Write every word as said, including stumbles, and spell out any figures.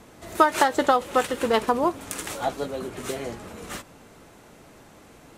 পার্টটা আছে টপ পার্টটা একটু দেখাবো। আচ্ছা ব্যাগ একটু দেখেন।